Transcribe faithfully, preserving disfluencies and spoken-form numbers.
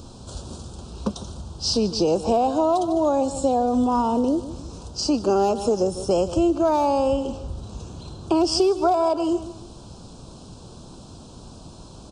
She just had her award ceremony. She going to the second grade, and she ready.